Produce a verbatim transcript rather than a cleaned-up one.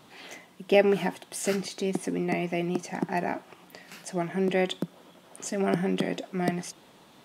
Again, we have the percentages, so we know they need to add up to one hundred. So one hundred minus